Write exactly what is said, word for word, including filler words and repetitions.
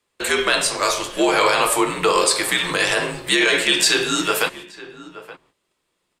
Købmand, som Rasmus Brohave han har fundet og skal filme med, han virker ikke helt til at vide, hvad fanden